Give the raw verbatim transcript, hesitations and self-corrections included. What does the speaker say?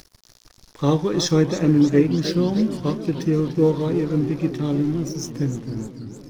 Brauche ich heute einen Regenschirm?, fragte Theodora ihren digitalen Assistenten.